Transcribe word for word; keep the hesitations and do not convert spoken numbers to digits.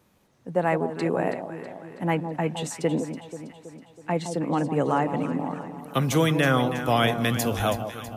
that I would do it. And I, I just didn't, I just didn't want to be alive anymore. I'm joined now by mental health